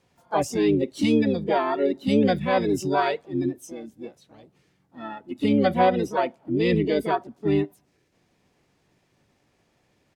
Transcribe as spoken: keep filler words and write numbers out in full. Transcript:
by saying the kingdom of God or the kingdom of heaven is like, and then it says this, right? Uh, the kingdom of heaven is like a man who goes out to plant